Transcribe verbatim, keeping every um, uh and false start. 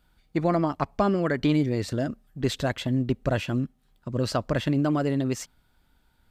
இப்போ நம்ம அப்பா அம்மாவோட டீனேஜ் வயசில் டிஸ்ட்ராக்ஷன், டிப்ரெஷன், அப்புறம் சப்ரெஷன் இந்த மாதிரியான விஷயம்